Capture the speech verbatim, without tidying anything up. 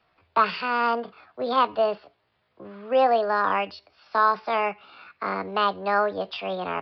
Behind, we have this really large saucer uh, magnolia tree in our